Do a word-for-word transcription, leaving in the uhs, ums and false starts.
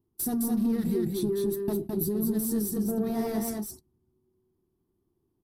Someone here who hears Zoom assistant, the boy asked.